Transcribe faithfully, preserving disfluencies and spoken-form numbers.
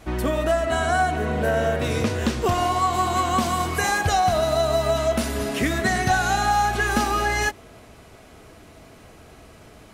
돌아가는 날이 온데도 그대가